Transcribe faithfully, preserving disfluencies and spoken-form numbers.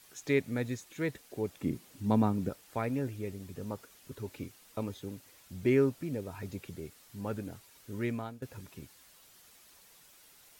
State magistrate ꯀꯣꯔꯠꯀꯤ ꯃꯃꯥꯡꯗ ꯐꯥꯏꯅꯦꯜ ꯍꯤꯌꯔꯤꯡꯒꯤꯗꯃꯛ ꯄꯨꯊꯣꯛꯈꯤ ꯑꯃꯁꯨꯡ ꯕꯦꯜ ꯄꯤꯅꯕ ꯍꯥꯏꯖꯈꯤꯗꯦ, ꯃꯗꯨꯅ ꯔꯤꯃꯥꯟꯗꯗ ꯊꯝꯈꯤ꯫